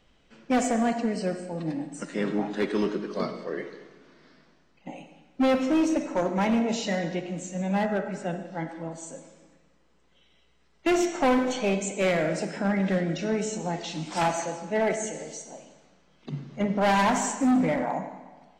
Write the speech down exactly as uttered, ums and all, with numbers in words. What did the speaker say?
Yes, I'd like to reserve four minutes. Okay, we'll take a look at the clock for you. Okay. May it please the court, my name is Sharon Dickinson and I represent Brent Wilson. This court takes errors occurring during jury selection process very seriously. In Brass and Barrel,